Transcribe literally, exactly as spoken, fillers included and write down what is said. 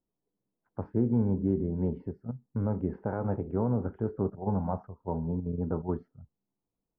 В последние недели и месяцы многие страны региона захлестывают волны массовых волнений и недовольства.